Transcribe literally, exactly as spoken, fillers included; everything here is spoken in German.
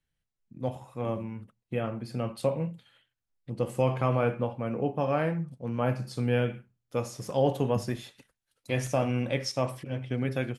noch ähm, ja, ein bisschen am Zocken. Und davor kam halt noch mein Opa rein und meinte zu mir, dass das Auto, was ich gestern extra vierhundert Kilometer